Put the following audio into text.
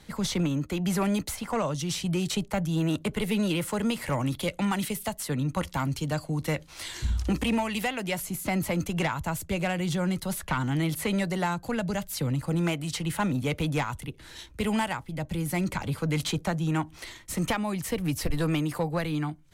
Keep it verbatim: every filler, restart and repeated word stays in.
precocemente i bisogni psicologici dei cittadini e prevenire forme croniche o manifestazioni importanti ed acute. Un primo livello di assistenza integrata, spiega la Regione Toscana, nel segno della collaborazione con i medici di famiglia e i pediatri per una rapida presa in carico del cittadino. Sentiamo il servizio di Domenico Guarino.